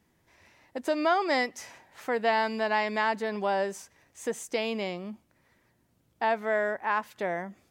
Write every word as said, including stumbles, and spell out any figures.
It's a moment for them that I imagine was sustaining ever after.